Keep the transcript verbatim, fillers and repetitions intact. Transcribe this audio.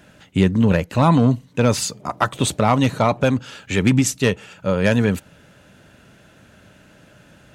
jednu reklamu. Teraz, ak to správne chápem, že vy by ste, ja neviem,